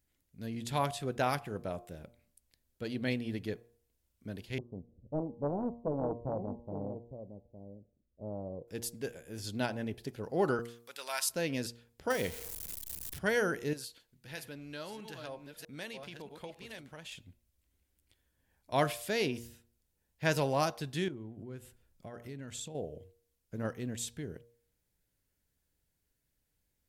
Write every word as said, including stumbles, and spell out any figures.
Now, you talk to a doctor about that, but you may need to get medication. Um, the last thing I would tell my clients, uh, it's this is not in any particular order, but the last thing is pray. Prayer is has been known to help many people cope with depression. Our faith has a lot to do with our inner soul and our inner spirit.